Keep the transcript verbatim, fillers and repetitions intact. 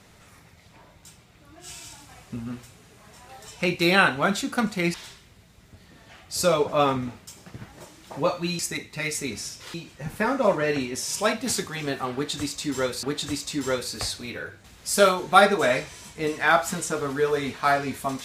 Mm-hmm. Hey Dan, why don't you come taste? So, um, what we taste these. We have found already is slight disagreement on which of these two roasts, which of these two roasts is sweeter. So, by the way, in absence of a really highly functional